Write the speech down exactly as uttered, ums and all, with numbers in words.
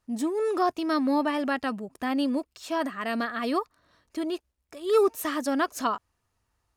जुन गतिमा मोबाइलबाट भुक्तानी मुख्यधारामा आयो, त्यो निकै उत्साहजनक छ।